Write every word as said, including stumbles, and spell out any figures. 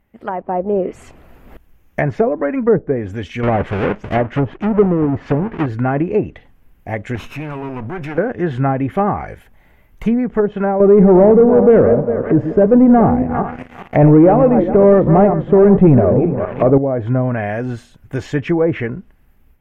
Live five News. And celebrating birthdays this July fourth, actress Eva Marie Saint is ninety-eight. Actress Gina Lollobrigida is ninety-five. T V personality Geraldo Rivera is seventy-nine. And reality star Mike Sorrentino, otherwise known as The Situation,